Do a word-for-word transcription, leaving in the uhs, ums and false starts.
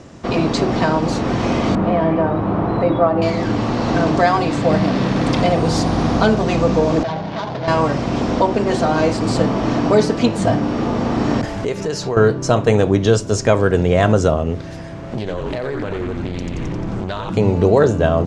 eighty-two pounds, and um, they brought in a brownie for him, and it was unbelievable. In about half an hour, opened his eyes and said, "Where's the pizza?" If this were something that we just discovered in the Amazon, you know, everybody would be knocking doors down.